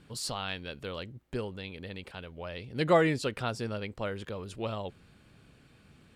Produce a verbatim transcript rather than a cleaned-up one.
sign that they're like building in any kind of way. And the Guardians are constantly letting players go as well.